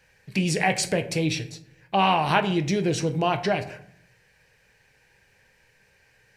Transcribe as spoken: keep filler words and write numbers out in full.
these expectations. Ah, how do you do this with mock drafts?